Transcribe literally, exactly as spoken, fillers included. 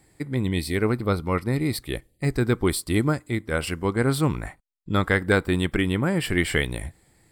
минимизировать возможные риски. Это допустимо и даже благоразумно. Но когда ты не принимаешь решения,